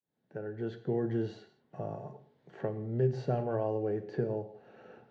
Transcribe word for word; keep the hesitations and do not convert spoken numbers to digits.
that are just gorgeous uh, from midsummer all the way till